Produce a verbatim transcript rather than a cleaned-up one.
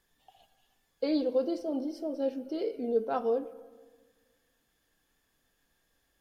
Et il redescendit sans ajouter une parole.